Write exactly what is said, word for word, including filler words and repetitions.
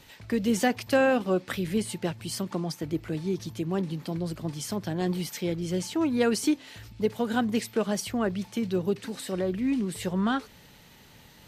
que des acteurs privés superpuissants commencent à déployer et qui témoignent d'une tendance grandissante à l'industrialisation. Il y a aussi des programmes d'exploration habitée de retour sur la Lune ou sur Mars.